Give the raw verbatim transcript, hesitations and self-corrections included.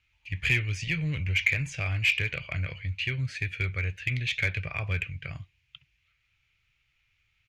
Die Priorisierung durch Kennzahlen stellt auch eine Orientierungshilfe bei der Dringlichkeit der Bearbeitung dar.